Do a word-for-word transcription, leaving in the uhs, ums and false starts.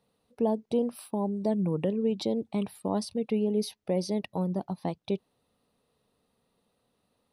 Plugged in from the nodal region and frost material is present on the affected